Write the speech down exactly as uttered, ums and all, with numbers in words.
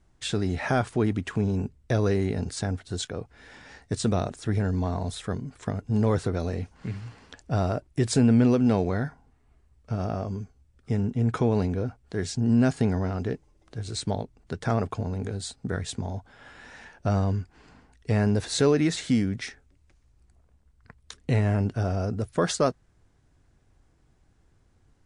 actually halfway between L A and San Francisco. It's about three hundred miles from, from north of L A. Mm-hmm. Uh, it's in the middle of nowhere um, in, in Coalinga. There's nothing around it. There's a small, the town of Coalinga is very small. Um, and the facility is huge. And uh, the first thought